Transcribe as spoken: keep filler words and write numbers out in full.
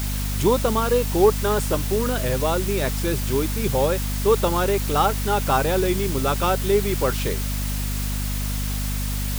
જો તમારે કોર્ટના સંપૂર્ણ અહેવાલની ઍક્સેસ જોઈતી હોય તો તમારે ક્લાર્કના કાર્યાલયની મુલાકાત લેવી પડશે.